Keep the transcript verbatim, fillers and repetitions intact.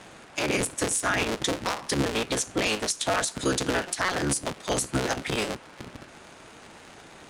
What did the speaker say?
It is designed to optimally display the star's particular talents or personal appeal.